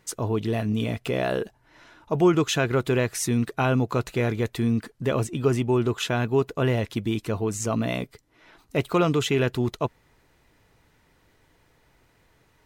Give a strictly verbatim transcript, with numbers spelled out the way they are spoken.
ahogy lennie kell. A boldogságra törekszünk, álmokat kergetünk, de az igazi boldogságot a lelki béke hozza meg. Egy kalandos életút a